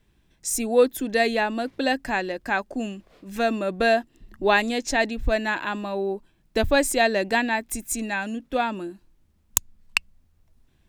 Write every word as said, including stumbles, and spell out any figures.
si wotu ɖe yame kple ka le ka kum ve me be wòanye tsaɖiƒe na amewo. Teƒe sia le Ghana titina nutoa me.